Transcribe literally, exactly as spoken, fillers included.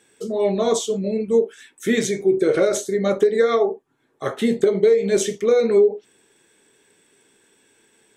No nosso mundo físico, terrestre e material, aqui também nesse plano,